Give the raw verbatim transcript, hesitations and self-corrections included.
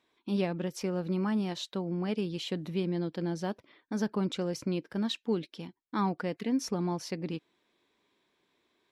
Я обратила внимание, что у Мэри еще две минуты назад закончилась нитка на шпульке, а у Кэтрин сломался гриф.